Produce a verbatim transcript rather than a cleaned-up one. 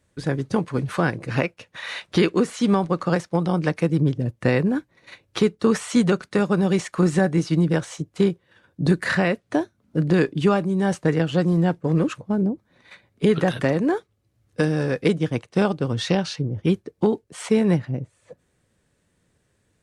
Nous invitons pour une fois un grec qui est aussi membre correspondant de l'Académie d'Athènes, qui est aussi docteur honoris causa des universités de Crète, de Ioannina, c'est-à-dire Janina pour nous, je crois, non ? Et d'Athènes, euh, et directeur de recherche émérite au C N R S.